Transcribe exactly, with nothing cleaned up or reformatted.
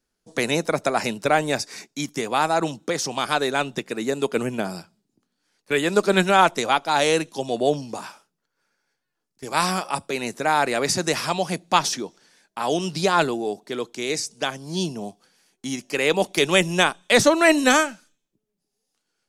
penetra hasta las entrañas y te va a dar un peso más adelante creyendo que no es nada. Creyendo que no es nada, te va a caer como bomba. Te va a penetrar y a veces dejamos espacio a un diálogo que lo que es dañino y creemos que no es nada. Eso no es nada.